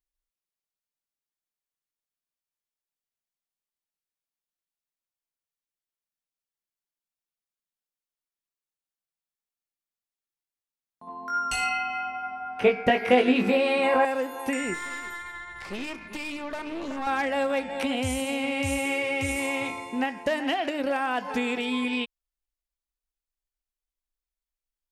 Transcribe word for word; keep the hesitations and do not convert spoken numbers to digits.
கெட்ட கலி வேறறுத்து கீர்த்தியுடன் வாழ வைக்க நட்ட நடு ராத்திரியில்